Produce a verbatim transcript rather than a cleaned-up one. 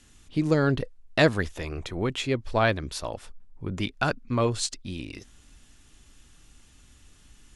He learned everything to which he applied himself with the utmost ease.